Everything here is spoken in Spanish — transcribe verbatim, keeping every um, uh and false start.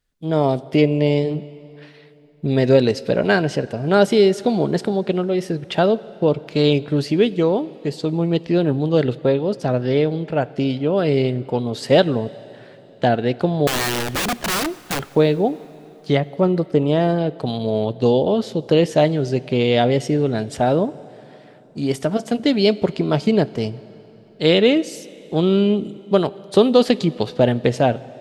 No, tiene... Me dueles, pero nada, no es cierto. No, sí, es común, es como que no lo hayas escuchado porque inclusive yo, que estoy muy metido en el mundo de los juegos, tardé un ratillo en conocerlo. Tardé como al juego, ya cuando tenía como dos o tres años de que había sido lanzado. Y está bastante bien porque imagínate, eres un... Bueno, son dos equipos para empezar.